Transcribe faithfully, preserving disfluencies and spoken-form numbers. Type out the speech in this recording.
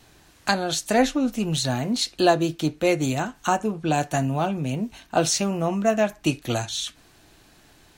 En els tres últims anys, la Viquipèdia ha doblat anualment el seu nombre d'articles.